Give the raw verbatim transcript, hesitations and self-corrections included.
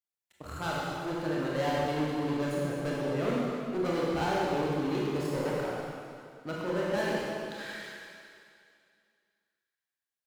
מחר תקחו אותה למלא הרבים באוניברסיטת בן גוריון ובמרפאה לבריאות מינית בסורוקה. מה קורה דני?